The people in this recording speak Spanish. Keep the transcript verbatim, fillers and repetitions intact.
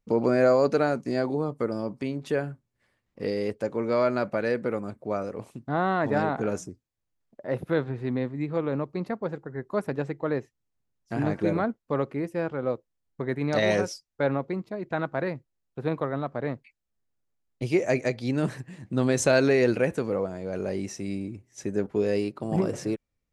Puedo poner a otra, tiene agujas pero no pincha. Eh, está colgado en la pared pero no es cuadro. Ah, Ponértelo ya. así. Es, pues, pues, si me dijo lo de no pincha, puede ser cualquier cosa, ya sé cuál es. Si no Ajá, estoy claro. mal, por lo que dice es el reloj. Porque tiene agujas, Es. pero no pincha y está en la pared. Lo suelen colgar en la pared. Es que a- aquí no, no me sale el resto, pero bueno, igual ahí sí, sí te pude ahí como decir.